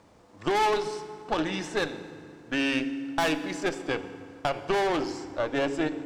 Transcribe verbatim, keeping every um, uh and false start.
those policing the I P system and those, uh, they say,